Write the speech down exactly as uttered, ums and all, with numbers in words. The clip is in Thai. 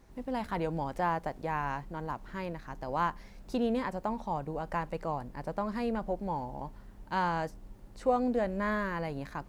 ไม่เป็นไรค่ะเดี๋ยวหมอจะจัดยานอนหลับให้นะคะแต่ว่าทีนี้เนี่ยอาจจะต้องขอดูอาการไปก่อนอาจจะต้องให้มาพบหมอช่วงเดือนหน้าอะไรอย่างเงี้ยค่ะ